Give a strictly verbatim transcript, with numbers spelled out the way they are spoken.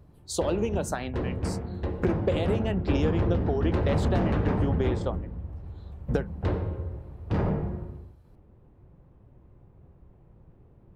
solving assignments, preparing and clearing the coding test and interview based on it. The